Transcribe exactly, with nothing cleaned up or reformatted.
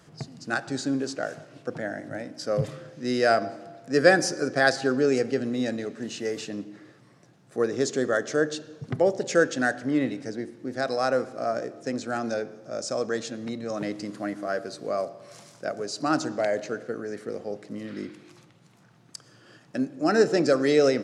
It's not too soon to start preparing, right? So the, um, the events of the past year really have given me a new appreciation for the history of our church, both the church and our community, because we've, we've had a lot of uh, things around the uh, celebration of Meadville in eighteen twenty-five as well that was sponsored by our church, but really for the whole community. And one of the things that really